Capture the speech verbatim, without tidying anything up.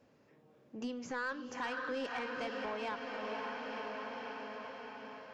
dim sum, chai kuih, and tempoyak.